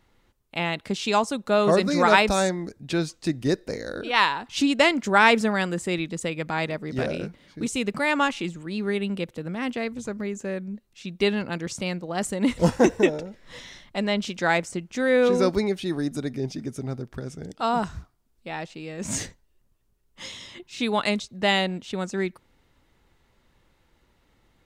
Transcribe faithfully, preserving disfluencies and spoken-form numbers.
And because she also goes Hardly and drives enough time just to get there. Yeah. She then drives around the city to say goodbye to everybody. Yeah, we see the grandma. She's rereading Gift of the Magi for some reason. She didn't understand the lesson. And then she drives to Drew. She's hoping if she reads it again, she gets another present. Oh, yeah, she is. She want, and then she wants to read